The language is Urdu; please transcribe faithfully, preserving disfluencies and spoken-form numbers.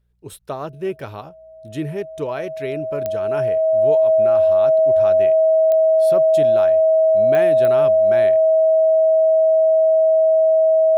استاد نے کہا، جنہیں ٹوائے ٹرین پر جانا ہے وہ اپنا ہاتھ اٹھا دیں۔ سب چلائے، میں جناب میں۔